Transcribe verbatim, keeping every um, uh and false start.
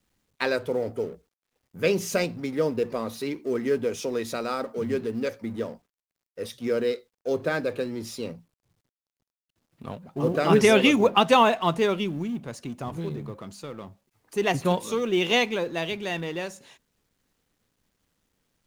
à la Toronto. vingt-cinq millions dépensés au lieu de, sur les salaires au lieu de neuf millions. Est-ce qu'il y aurait autant d'académiciens? Non. En théorie, oui, en, thé- en théorie, oui, parce qu'il t'en faut oui. des gars comme ça. Là. Tu sais, la structure, les règles, la règle de la M L S,